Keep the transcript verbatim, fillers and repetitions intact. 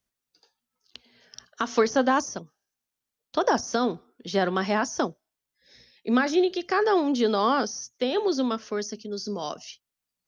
A força da ação. Toda ação gera uma reação. Imagine que cada um de nós temos uma força que nos move.